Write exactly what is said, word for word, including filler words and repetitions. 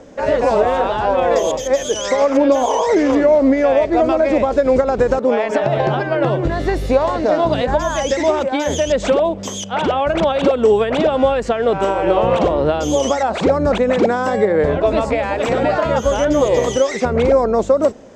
Todo el mundo, ¡ay, Dios mío! Papi, ¿cómo le chupaste nunca la teta a tu novia? Una sesión. Es como que estemos aquí en Teleshow. Ahora no hay Lolú, vení, vamos a besarnos todos. No, comparación no tiene nada que ver. Como que alguien le está nosotros, amigos, nosotros